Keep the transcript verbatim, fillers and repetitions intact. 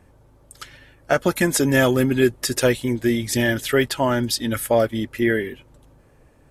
Applicants are now limited to taking the exam three times in a five-year period.